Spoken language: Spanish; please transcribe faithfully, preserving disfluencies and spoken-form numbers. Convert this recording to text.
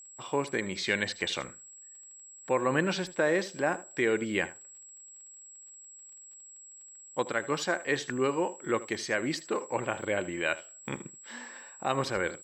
bajos de emisiones que son. Por lo menos esta es la teoría. Otra cosa es luego lo que se ha visto o la realidad. Vamos a ver.